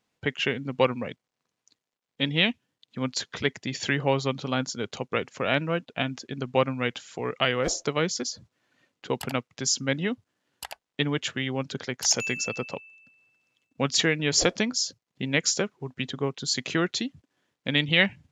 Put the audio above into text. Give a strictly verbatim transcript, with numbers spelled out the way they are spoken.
picture in the bottom right. In here, you want to click the three horizontal lines in the top right for Android and in the bottom right for iOS devices to open up this menu, in which we want to click Settings at the top. Once you're in your settings, the next step would be to go to Security, and in here